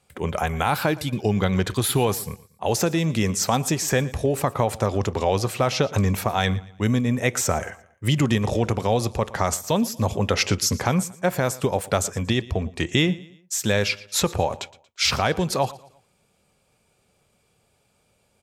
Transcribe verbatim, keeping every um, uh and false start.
und einen nachhaltigen Umgang mit Ressourcen. Außerdem gehen zwanzig Cent pro verkaufter Rote Brause-Flasche an den Verein Women in Exile. Wie du den Rote Brause Podcast sonst noch unterstützen kannst, erfährst du auf dasnd.de slash support. Schreib uns auch